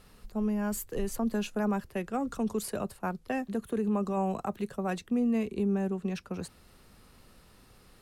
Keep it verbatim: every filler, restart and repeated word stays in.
Natomiast są też w ramach tego konkursy otwarte, do których mogą aplikować gminy i my również korzystamy.